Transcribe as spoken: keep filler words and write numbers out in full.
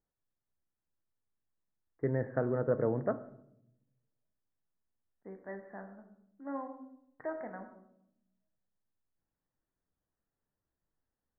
¿Tienes alguna otra pregunta? Estoy pensando. No, creo que no.